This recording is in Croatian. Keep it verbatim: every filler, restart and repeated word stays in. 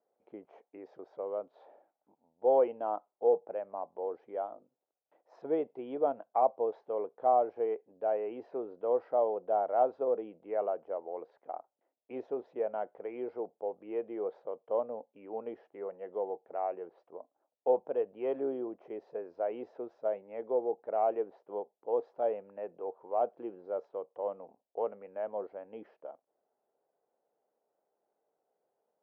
kić Isusovac, vojna oprema Božja. Sveti Ivan apostol kaže da je Isus došao da razori djela đavolska. Isus je na križu pobjedio Sotonu i uništio njegovo kraljevstvo. Opredjeljujući se za Isusa i njegovo kraljevstvo, postajem nedohvatljiv za Sotonu. On mi ne može ništa.